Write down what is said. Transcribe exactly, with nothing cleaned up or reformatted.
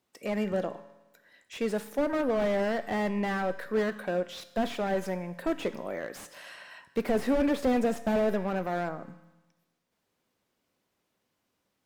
Annie Little. She's a former lawyer and now a career coach specializing in coaching lawyers, because who understands us better than one of our own?